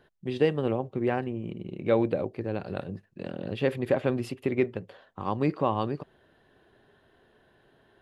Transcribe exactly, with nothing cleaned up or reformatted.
مش دايما العمق بيعني جودة او كده، لا لا. انا شايف ان في افلام دي سي كتير جدا عميقة عميقة